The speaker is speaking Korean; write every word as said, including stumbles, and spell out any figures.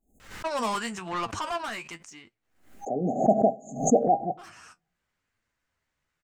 파나마는 어딘지 몰라. 파나마에 있겠지.